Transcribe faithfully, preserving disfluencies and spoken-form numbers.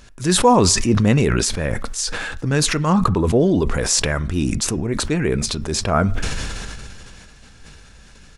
This was, in many respects, the most remarkable of all the press stampedes that were experienced at this time.